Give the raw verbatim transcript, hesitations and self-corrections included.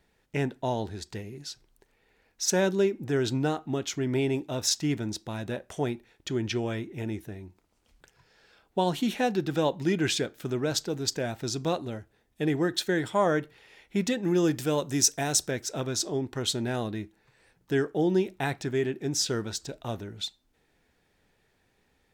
and all his days. Sadly, there is not much remaining of Stevens by that point to enjoy anything. While he had to develop leadership for the rest of the staff as a butler, and he works very hard, he didn't really develop these aspects of his own personality. They're only activated in service to others.